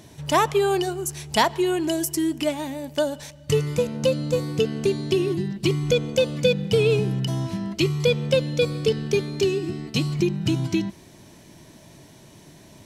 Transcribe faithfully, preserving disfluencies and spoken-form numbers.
Tap your nose, tap your nose together.